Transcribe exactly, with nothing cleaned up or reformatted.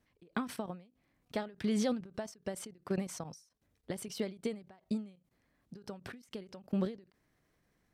et informée, car le plaisir ne peut pas se passer de connaissances. La sexualité n'est pas innée, d'autant plus qu'elle est encombrée de